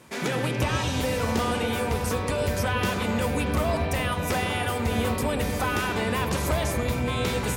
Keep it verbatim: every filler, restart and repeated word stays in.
Yeah, we got a little money and we took a drive. You know, we broke down flat on the M twenty-five, and after fresh with me, the